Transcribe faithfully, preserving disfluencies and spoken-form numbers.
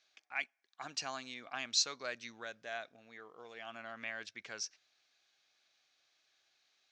I, I'm telling you, I am so glad you read that when we were early on in our marriage, because